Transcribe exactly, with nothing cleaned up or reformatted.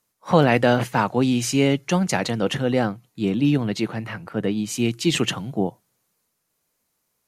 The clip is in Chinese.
后来的法国一些装甲战斗车辆也利用了这款坦克的一些技术成果。